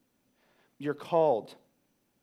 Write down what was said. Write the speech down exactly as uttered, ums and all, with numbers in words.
You're called